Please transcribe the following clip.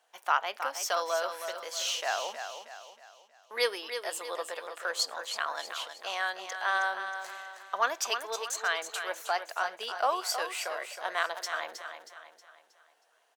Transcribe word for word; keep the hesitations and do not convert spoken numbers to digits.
I thought I'd go solo for this show, really as a little bit of a personal challenge, and um, I want to take a little time to reflect on the oh-so-short amount of time